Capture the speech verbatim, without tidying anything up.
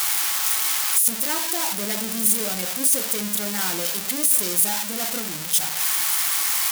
Si tratta della divisione più settentrionale e più estesa della provincia.